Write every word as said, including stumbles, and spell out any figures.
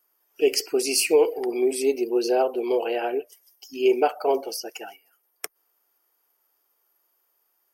Exposition au Musée des Beaux-Arts de Montréal qui est marquante dans sa carrière.